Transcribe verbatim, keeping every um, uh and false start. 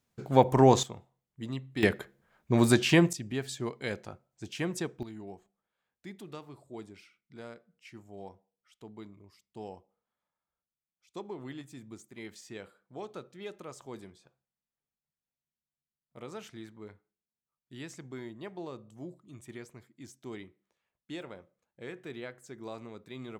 К вопросу, Виннипег, ну вот зачем тебе все это? Зачем тебе плей-офф? Ты туда выходишь для чего? Чтобы, ну что? Чтобы вылететь быстрее всех. Вот ответ, расходимся. Разошлись бы, если бы не было двух интересных историй. Первая – это реакция главного тренера